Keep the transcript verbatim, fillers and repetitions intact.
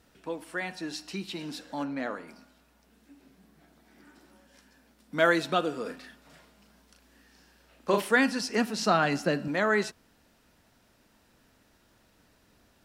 Pope Francis' teachings on Mary. Mary's motherhood. Pope Francis emphasized that Mary's